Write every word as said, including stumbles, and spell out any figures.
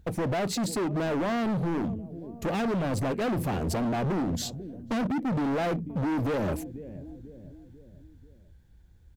For Bauchi's sake, na one home to animals like elephants and baboons, and people dey like go there.